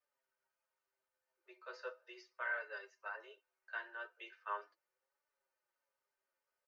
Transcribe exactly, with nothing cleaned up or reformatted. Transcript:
Because of this Paradise Valley cannot be found.